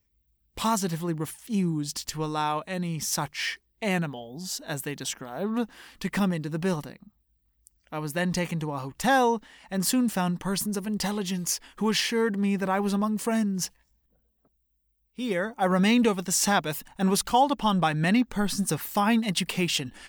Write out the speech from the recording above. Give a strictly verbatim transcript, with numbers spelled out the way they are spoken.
positively refused to allow any such animals, as they described, to come into the building. I was then taken to a hotel, and soon found persons of intelligence who assured me that I was among friends. Here I remained over the Sabbath, and was called upon by many persons of fine education